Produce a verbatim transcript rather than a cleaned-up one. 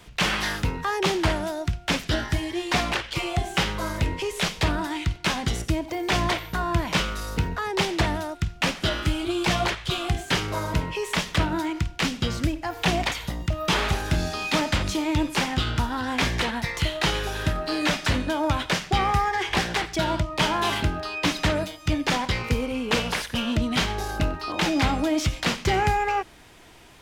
I'm in love with the video kiss. He's so fine, I just can't deny. I'm in love with the video kiss. He's so fine, he gives me a fit. What chance have I got? Look to know I wanna hit the jackpot. He's working that video screen. Oh, I wish he'd turn around.